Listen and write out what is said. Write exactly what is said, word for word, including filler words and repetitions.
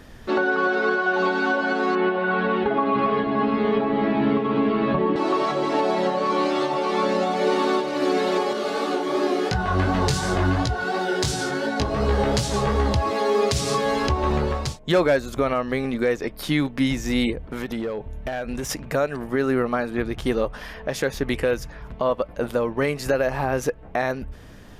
Yo guys, what's going on? I'm bringing you guys a Q B Z video, and this gun really reminds me of the Kilo, especially because of the range that it has and